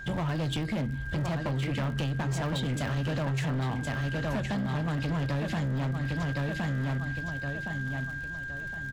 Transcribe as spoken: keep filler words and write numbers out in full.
中國海嘅主權，並且部署咗幾百艘船隻喺嗰度巡邏，隻喺嗰度巡邏。菲律賓海岸警衛隊發言人，警衛隊發言人，警衛隊發言人。